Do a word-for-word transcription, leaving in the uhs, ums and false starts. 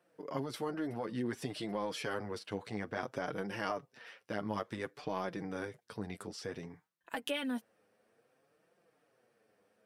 I was wondering what you were thinking while Sharon was talking about that and how that might be applied in the clinical setting. Again, I